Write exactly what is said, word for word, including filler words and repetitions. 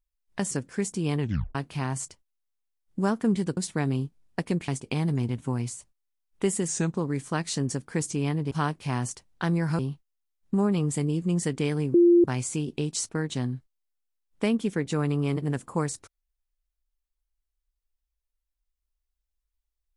Us of Christianity podcast. Welcome to the host Remy, a computerized animated voice. This is Simple Reflections of Christianity podcast. I'm your host. Mornings and Evenings, a daily by C H Spurgeon. Thank you for joining in, and of course,